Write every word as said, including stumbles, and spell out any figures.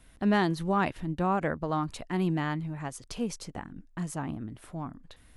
A man's wife and daughter belong to any man who has a taste to them, as I am informed.